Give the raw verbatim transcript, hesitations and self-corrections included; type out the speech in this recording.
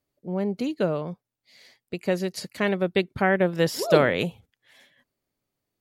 Wendigo, because it's kind of a big part of this Ooh. story.